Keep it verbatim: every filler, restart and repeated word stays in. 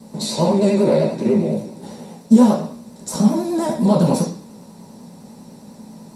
さんねんぐらいやってるもん。いやさんねん、まあでも